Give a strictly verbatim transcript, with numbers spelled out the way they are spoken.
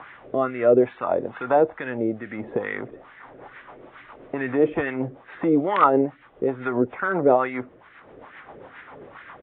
on the other side. And so that's going to need to be saved. In addition, C one is the return value